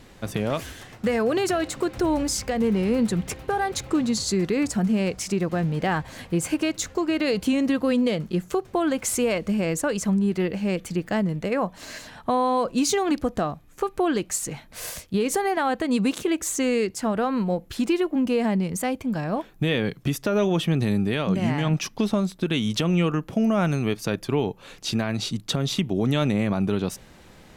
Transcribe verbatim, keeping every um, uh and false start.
안녕하세요. 네, 오늘 저희 축구통 시간에는 좀 특별한 축구 뉴스를 전해드리려고 합니다. 이 세계 축구계를 뒤흔들고 있는 이 풋볼 릭스에 대해서 이 정리를 해드릴까 하는데요. 어, 이준영 리포터, 풋볼 릭스. 예전에 나왔던 이 위키릭스처럼 뭐 비리를 공개하는 사이트인가요? 네, 비슷하다고 보시면 되는데요. 네. 유명 축구 선수들의 이적료를 폭로하는 웹사이트로 지난 이천십오 년에 만들어졌습니다.